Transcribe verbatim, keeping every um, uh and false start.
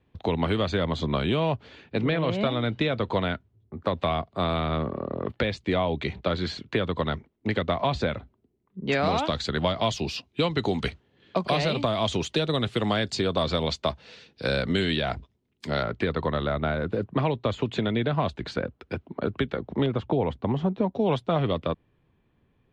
Kuulemma hyvä siellä, mä sanoin, joo. Että meillä olisi tällainen tietokone, tota, äh, pesti auki. Tai siis tietokone, mikä tää Acer, joo. muistaakseni, vai Asus. Jompikumpi. Okay. Acer tai Asus. Tietokonefirma etsii jotain sellaista äh, myyjää äh, tietokoneelle ja näin. Et, et me haluttaisiin sut sinne niiden haastikseen. Että et, et miltäs kuulostaa? Mä sanoin, että joo, kuulostaa hyvältä.